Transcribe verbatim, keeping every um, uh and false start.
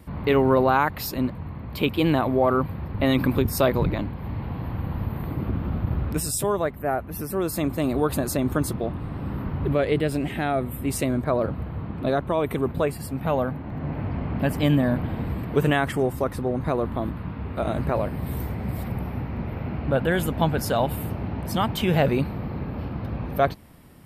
it'll relax and take in that water and then complete the cycle again. This is sort of like that. This is sort of the same thing. It works in that same principle, but it doesn't have the same impeller. Like, I probably could replace this impeller that's in there with an actual flexible impeller pump, uh, impeller. But there's the pump itself. It's not too heavy. In fact,